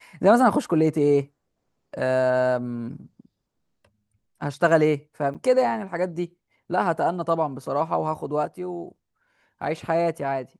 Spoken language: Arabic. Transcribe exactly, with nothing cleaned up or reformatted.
زي مثلا اخش كليه ايه، أم... هشتغل ايه، فاهم كده يعني الحاجات دي. لا هتأنى طبعا بصراحه، وهاخد وقتي وهعيش حياتي عادي.